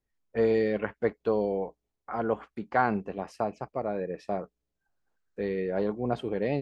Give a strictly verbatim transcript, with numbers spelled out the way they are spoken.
Eh, respecto a los picantes, las salsas para aderezar, eh, ¿hay alguna sugerencia?